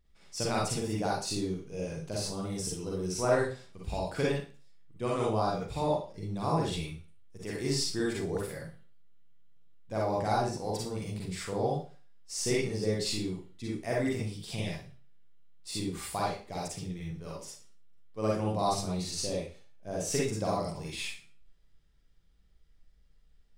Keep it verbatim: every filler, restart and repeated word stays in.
Somehow Timothy got to the Thessalonians to deliver this letter, but Paul couldn't. We don't know why, but Paul acknowledging that there is spiritual warfare, that while God is ultimately in control, Satan is there to do everything he can to fight God's kingdom being built. But like an old boss of mine used to say, uh, Satan's a dog on a leash.